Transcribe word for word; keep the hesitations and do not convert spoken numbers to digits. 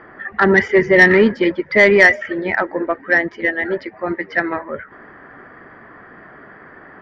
Amasezerano y'igihe gito yari yasinye agomba kurangirana n'igikombe cy'Amahoro.